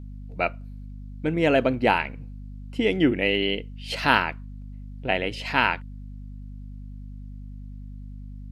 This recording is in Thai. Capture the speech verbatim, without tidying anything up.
แบบมันมีอะไรบางอย่างที่ยังอยู่ในฉากหลายๆฉาก